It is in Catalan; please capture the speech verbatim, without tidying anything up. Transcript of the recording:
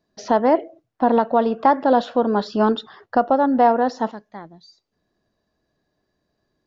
sever per la qualitat de les formacions que poden veure's afectades.